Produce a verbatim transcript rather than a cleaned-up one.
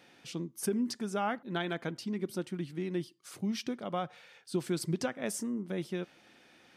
schon Zimt gesagt. In einer Kantine gibt's natürlich wenig Frühstück, aber so fürs Mittagessen, welche